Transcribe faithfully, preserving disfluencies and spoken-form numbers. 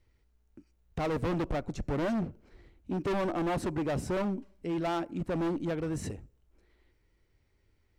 está levando para Cutiporã. Então, a nossa obrigação é ir lá e também e agradecer.